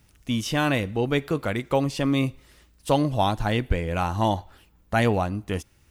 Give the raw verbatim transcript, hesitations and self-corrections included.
而且呢，无要搁甲你讲什么中华台北啦吼，台湾就